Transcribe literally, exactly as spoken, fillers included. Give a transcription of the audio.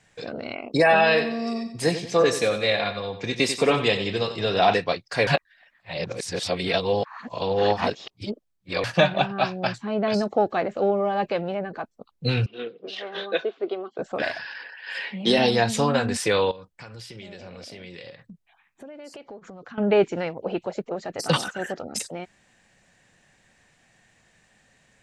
よね。いうやー、ーん。ぜひそうですよね。あの、ブリティッシュコロンビアにいるの、いるのであれば、一回は、えーと、ソシャビアの、おーは、い、いや、いやー、もう最大の後悔です。オーロラだけは見れなかった。うん。羨ましすぎます、それ。えいやいや、そうなんでえ。すよ。楽しみで楽しみで。それで結構その寒冷地のお引っ越しっておっしゃってたのはそういうことなんですね。